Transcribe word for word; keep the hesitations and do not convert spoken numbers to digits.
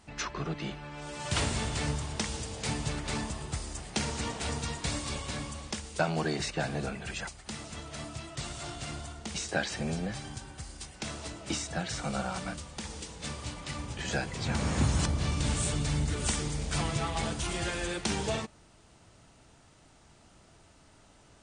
çukuru değil. Ben burayı eski haline döndüreceğim. İster seninle, ister sana rağmen düzelteceğim.